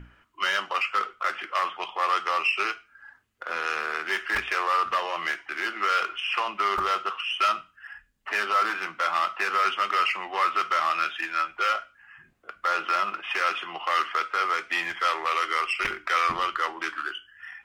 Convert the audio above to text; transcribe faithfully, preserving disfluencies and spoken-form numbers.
müəyyən başqa azlıqlara qarşı e, repressiyaları davam etdirir və son dövrlərdə xüsusən terrorizm bəhanə, terrorizmə qarşı mübarizə bəhanəsi ilə də bəzən siyasi müxalifətə və dini fəallara qarşı qərarlar qəbul edilir.